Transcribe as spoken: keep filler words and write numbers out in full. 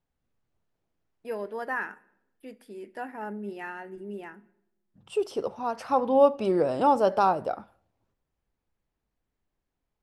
有多大？具体多少米啊？厘米啊？具体的话，差不多比人要再大一点儿。